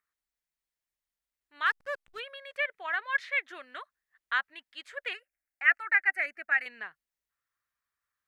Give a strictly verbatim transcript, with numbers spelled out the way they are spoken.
মাত্র দুই মিনিটের পরামর্শের জন্য আপনি কিছুতেই এত টাকা চাইতে পারেন না।